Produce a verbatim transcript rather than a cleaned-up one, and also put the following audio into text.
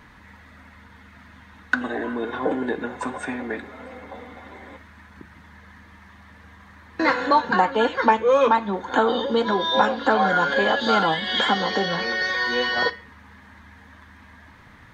Lại mười lăm menit năm phân phe mẹ nặng bốc là cái ban ban hụt tư bên hụt ban tư người là cái ấp bên này tham là tên này